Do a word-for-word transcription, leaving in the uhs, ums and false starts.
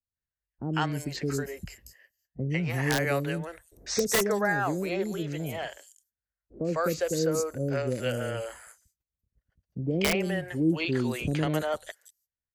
I'm, I'm the music critic. critic. And yeah, how y'all doing? Stick, Stick around. around. We ain't leaving yet. yet. First episode of the uh, Gaming Weekly coming up.